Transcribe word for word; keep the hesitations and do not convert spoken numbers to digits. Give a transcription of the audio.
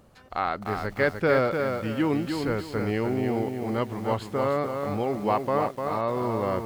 Uh, des d'aquest uh, dilluns uh, teniu una proposta molt guapa al